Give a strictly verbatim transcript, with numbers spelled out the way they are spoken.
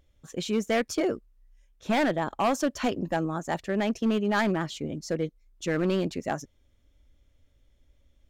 issues there too. Canada also tightened gun laws after a nineteen eighty-nine mass shooting. So did Germany in two thousand.